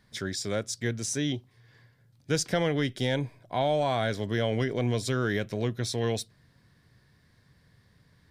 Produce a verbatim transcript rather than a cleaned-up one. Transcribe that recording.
So that's good to see. This coming weekend, all eyes will be on Wheatland, Missouri at the Lucas Oil